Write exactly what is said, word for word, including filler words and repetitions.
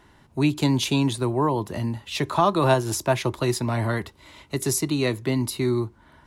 we can change the world. And Chicago has a special place in my heart. It's a city I've been to